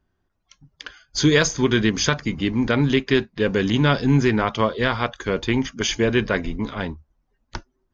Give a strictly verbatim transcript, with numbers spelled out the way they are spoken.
Zuerst wurde dem stattgegeben, dann legte der Berliner Innensenator Erhard Körting Beschwerde dagegen ein.